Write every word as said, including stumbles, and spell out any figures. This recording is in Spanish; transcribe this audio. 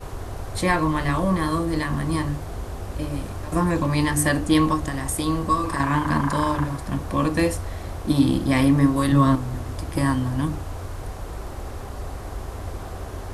Llega como a la una, dos de la mañana. Eh, capaz me conviene hacer tiempo hasta las cinco que arrancan todos los transportes y, y ahí me vuelvo a donde me estoy quedando, ¿no?